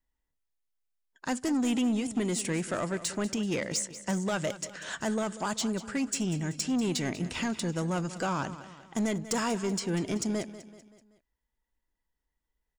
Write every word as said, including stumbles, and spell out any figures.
I've been leading youth ministry for over twenty years. I love it. I love watching a preteen or teenager encounter the love of God and then dive into an intimate